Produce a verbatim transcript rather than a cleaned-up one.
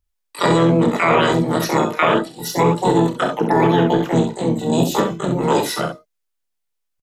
And Arran National Park is located at the border between Indonesia and Malaysia.